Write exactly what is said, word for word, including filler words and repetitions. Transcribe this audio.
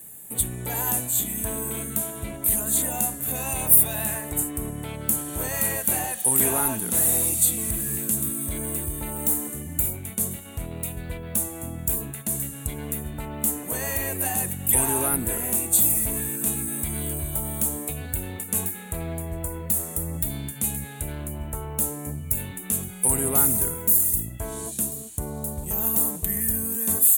about you, 'cause you're perfect. Way that God made you. Way that God made you. Oleolander.